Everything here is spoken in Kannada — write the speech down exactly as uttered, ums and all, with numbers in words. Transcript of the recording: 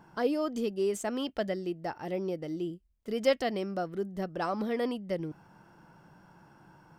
ಅಯೋಧ್ಯೆಗೆ ಸಮೀಪದಲ್ಲಿದ್ದ ಅರಣ್ಯದಲ್ಲಿ ತ್ರಿಜಟನೆಂಬ ವೃದ್ಧ ಬ್ರಾಹ್ಮಣನಿದ್ದನು.